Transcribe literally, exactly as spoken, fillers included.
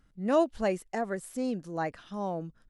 No place ever seemed like home